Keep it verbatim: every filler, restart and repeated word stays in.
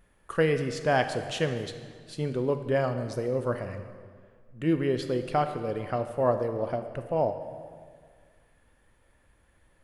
Crazy stacks of chimneys seem to look down as they overhang, dubiously calculating how far they will have to fall.